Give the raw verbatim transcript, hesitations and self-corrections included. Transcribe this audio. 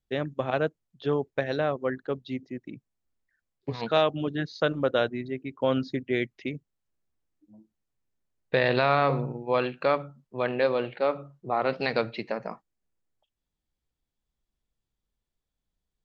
हैं, भारत जो पहला वर्ल्ड कप जीती थी हम्म, उसका आप मुझे सन बता दीजिए कि कौन सी डेट थी। पहला world cup, one day world cup Bharat ने कब जीता था?